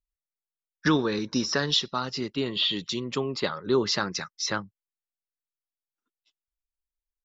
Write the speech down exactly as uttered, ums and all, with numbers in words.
入围第三十八届电视金钟奖六项奖项。